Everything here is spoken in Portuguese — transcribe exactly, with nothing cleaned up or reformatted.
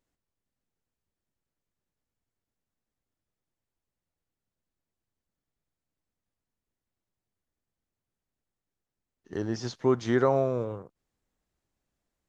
Eles explodiram